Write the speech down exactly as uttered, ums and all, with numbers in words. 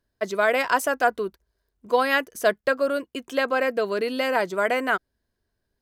राजवाडे आसा तातूंत, गोंयांत सट्ट करून इतले बरे दवरिल्ले राजवाडे ना.